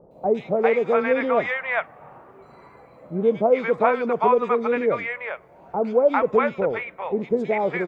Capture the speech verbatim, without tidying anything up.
A political, a political union. union. You impose, you impose upon them a political, political union. union. And when and the people, when the people in two thousand